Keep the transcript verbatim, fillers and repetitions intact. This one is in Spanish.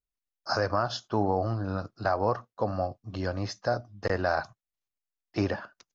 Además tuvo un labor como guionista de la tira.